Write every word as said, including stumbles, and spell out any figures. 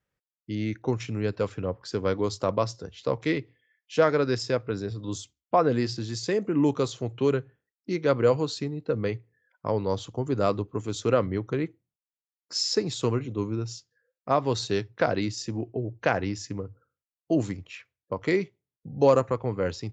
e continue até o final, porque você vai gostar bastante, tá ok? Já agradecer a presença dos panelistas de sempre, Lucas Fontoura e Gabriel Rossini, e também ao nosso convidado, o professor Amilcar, e sem sombra de dúvidas, a você, caríssimo ou caríssima ouvinte, ok? Bora para a conversa, então.